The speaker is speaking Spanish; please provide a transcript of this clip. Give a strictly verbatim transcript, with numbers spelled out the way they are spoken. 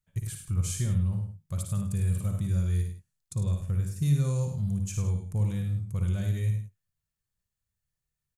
explosión, ¿no?, bastante rápida de todo ha florecido, mucho polen por el aire.